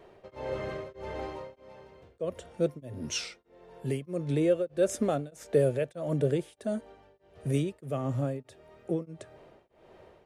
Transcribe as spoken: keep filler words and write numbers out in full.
Gott wird Mensch. Leben und Lehre des Mannes, der Retter und Richter, Weg, Wahrheit und